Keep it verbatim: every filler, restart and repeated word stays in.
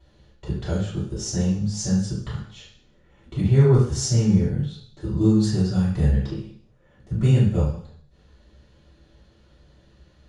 to touch with the same sense of touch, to hear with the same ears, to lose his identity, to be enveloped